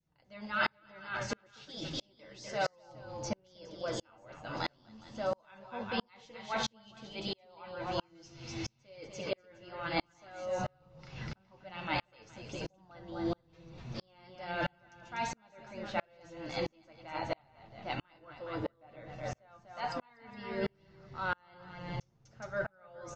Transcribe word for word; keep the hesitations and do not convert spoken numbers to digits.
they're not they're not super cheap either. So to me, it was not worth the money. So I'm hoping I should have watched a YouTube video on reviews to, to get a review on it. So I'm hoping I might save some people money and uh, try some other cream shadows and, and things like that, that that might work a little bit better. So that's my review on CoverGirl's